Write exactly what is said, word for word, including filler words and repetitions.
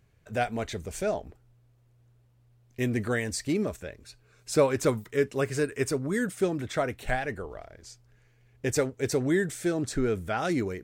that much of the film in the grand scheme of things. So it's a, it, like I said, it's a weird film to try to categorize. It's a, it's a weird film to evaluate